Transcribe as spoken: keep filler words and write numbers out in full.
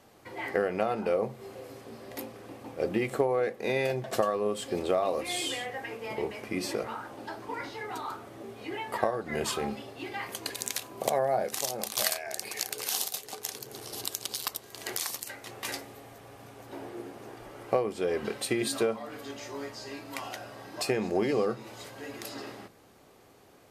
Hernando, a decoy, and Carlos Gonzalez. Opisa. Card missing. Alright, final pack. Jose Bautista, Tim Wheeler,